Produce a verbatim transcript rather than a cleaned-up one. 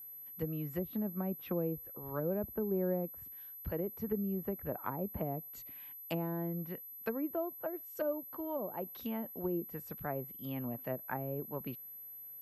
The musician of my choice wrote up the lyrics, put it to the music that I picked, and the results are so cool. I can't wait to surprise Ian with it. I will be